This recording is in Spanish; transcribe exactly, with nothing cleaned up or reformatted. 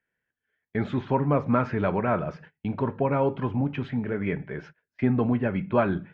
En sus formas más elaboradas incorpora otros muchos ingredientes, siendo muy habitual